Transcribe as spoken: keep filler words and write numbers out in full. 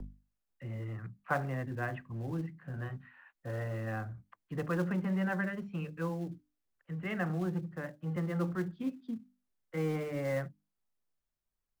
é, familiaridade com a música, né? É, e depois eu fui entender, na verdade, assim, eu entrei na música entendendo por que que é,